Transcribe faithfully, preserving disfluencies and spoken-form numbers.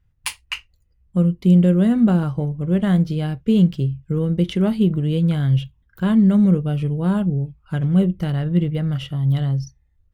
Orutindo rw'embaho rw'erangi ya pinki rwombekirwe ahaiguru y'enyanja kandi n'omu rubaju rwarwo harimu ebitara bibiri by'amashanyarazi.